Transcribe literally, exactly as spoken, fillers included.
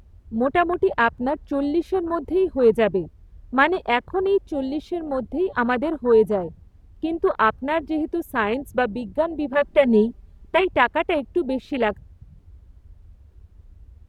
মোটামুটি আপনার চল্লিশের মধ্যেই হয়ে যাবে। মানে এখন এই চল্লিশের মধ্যেই আমাদের হয়ে যায়, কিন্তু আপনার যেহেতু সায়েন্স বা বিজ্ঞান বিভাগটা নেই, তাই টাকাটা একটু বেশি লাগ